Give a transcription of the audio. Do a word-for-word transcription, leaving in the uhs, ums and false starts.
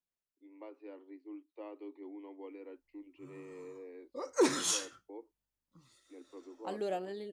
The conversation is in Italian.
in base al risultato che uno vuole raggiungere nel corpo, nel proprio corpo. Allora, nelle,